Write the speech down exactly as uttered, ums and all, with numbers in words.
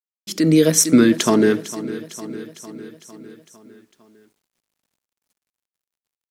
Nicht in die Restmülltonne.